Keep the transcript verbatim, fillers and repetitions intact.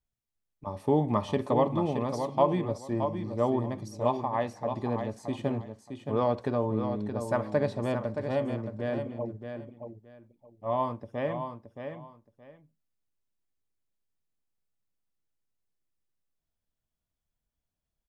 مع فوق مع شركة برضو وناس صحابي، بس الجو هناك الصراحة عايز حد كده ريلاكسيشن ويقعد كده وي... بس أنا محتاجة شباب، انت فاهم يعني الجال بقى. اه انت فاهم.